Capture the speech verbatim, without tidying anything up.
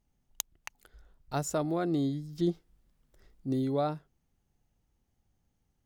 Asamoa ni iji ni wa